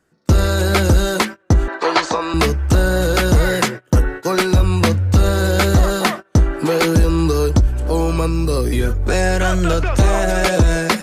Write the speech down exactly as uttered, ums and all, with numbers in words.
Pensándote, recordándote, bebiendo y fumando y esperándote.